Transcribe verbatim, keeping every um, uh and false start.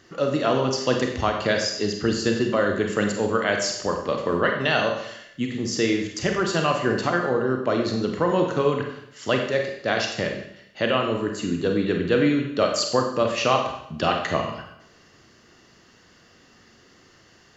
of the Alouettes Flight Deck podcast is presented by our good friends over at Sportbuff, where right now you can save ten percent off your entire order by using the promo code flight deck ten. Head on over to w w w dot sport buff shop dot com.